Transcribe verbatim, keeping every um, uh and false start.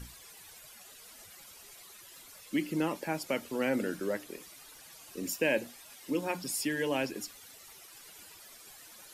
We cannot pass by parameter directly. Instead, we'll have to serialize its